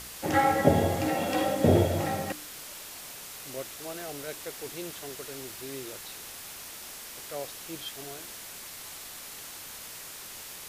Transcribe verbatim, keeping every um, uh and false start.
বর্তমানে আমরা একটা কঠিন সংকটের মধ্যে দিয়ে যাচ্ছি, একটা অস্থির সময়।